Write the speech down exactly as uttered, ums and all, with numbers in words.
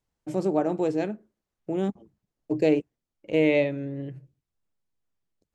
Alfonso Cuarón puede ser. ¿Uno? Ok. Em,